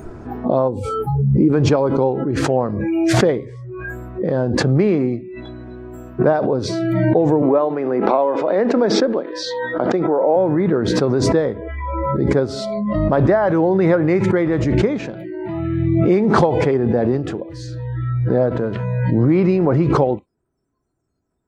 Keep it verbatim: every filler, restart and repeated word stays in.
of evangelical Reformed faith. And to me, that was overwhelmingly powerful. And to my siblings. I think we're all readers till this day. Because my dad, who only had an eighth grade education, inculcated that into us. That uh, reading what he called